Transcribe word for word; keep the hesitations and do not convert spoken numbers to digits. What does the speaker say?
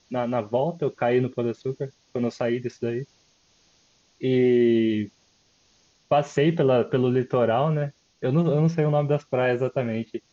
na, na volta, eu caí no Pão de Açúcar, quando eu saí disso daí. E passei pela, pelo litoral, né? Eu não, eu não sei o nome das praias exatamente.